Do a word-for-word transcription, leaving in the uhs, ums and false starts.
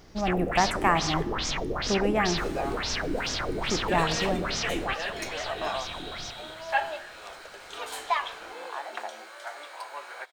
วันหยุดราชการนะรู้หรือยังถูกยาด้วย